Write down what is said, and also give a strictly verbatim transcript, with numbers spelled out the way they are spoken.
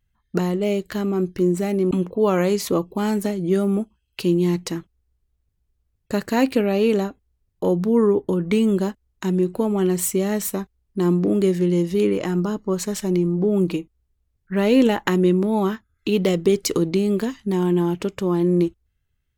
baadaye kama mpinzani mkuu wa rais wa kwanza Jomo Kenyatta. Kaka yake Raila, Oburu Odinga, amekuwa mwanasiasa na mbunge vile vile, ambapo sasa ni mbunge. Raila amemoa Ida Betty Odinga na wana watoto wanne.